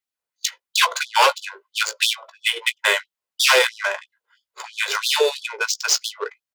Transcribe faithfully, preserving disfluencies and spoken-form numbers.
Doctor Joachim has assumed the nickname "Caveman" for his role in this discovery.